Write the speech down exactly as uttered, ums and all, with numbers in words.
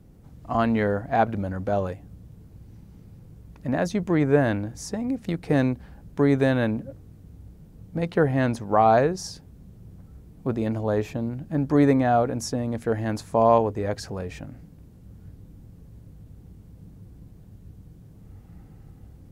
on your abdomen or belly. And as you breathe in, seeing if you can breathe in and make your hands rise with the inhalation, and breathing out and seeing if your hands fall with the exhalation.